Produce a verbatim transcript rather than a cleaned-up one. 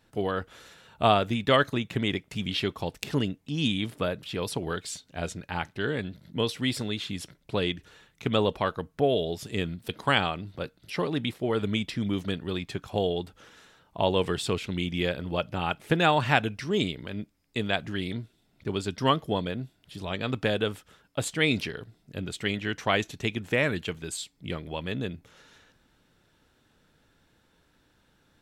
for uh, the darkly comedic T V show called Killing Eve, but she also works as an actor, and most recently she's played Camilla Parker Bowles in The Crown, but shortly before the Me Too movement really took hold all over social media and whatnot, Fennell had a dream, and in that dream, there was a drunk woman. She's lying on the bed of a stranger, and the stranger tries to take advantage of this young woman, and